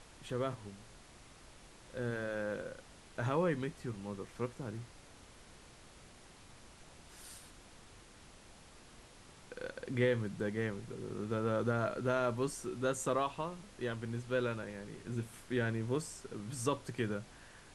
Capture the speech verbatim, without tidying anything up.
شبههم. هاو اي ميت يور ماذر اتفرجت عليه. جامد ده جامد ده ده ده, ده, ده بص ده الصراحة يعني بالنسبة لي أنا يعني زف- يعني بص بالظبط كده.